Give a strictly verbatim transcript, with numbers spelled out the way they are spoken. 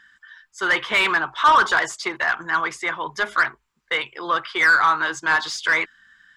So they came and apologized to them. Now we see a whole different thing, look here on those magistrates.